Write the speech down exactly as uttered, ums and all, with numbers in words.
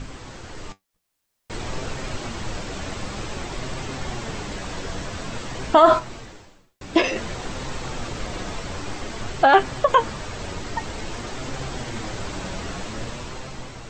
Hah?